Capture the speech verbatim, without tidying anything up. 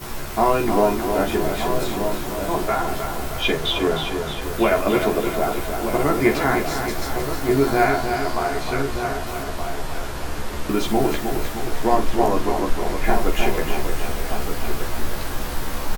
Iron one, congratulations. Not bad. Six, yes. Well, a little bit of that. What about the attacks? You were there. This morning, Ron swallowed a cap of chicken.